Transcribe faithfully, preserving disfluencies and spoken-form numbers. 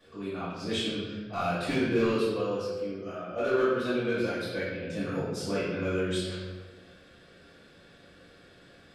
in opposition uh, to the bill, as well as a few uh, other representatives. I expect, you know, Senator Holton Slayton and others